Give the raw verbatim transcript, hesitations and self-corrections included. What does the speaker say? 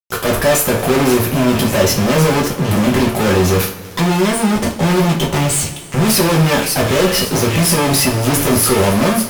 Подкаста Колезев и Никитась. Меня зовут Дмитрий Колезев. А меня зовут Оля Никитась. Мы сегодня опять записываемся дистанционно.